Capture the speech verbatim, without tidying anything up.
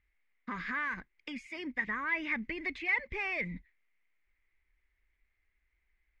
Aha! It seemed that I had been the champion!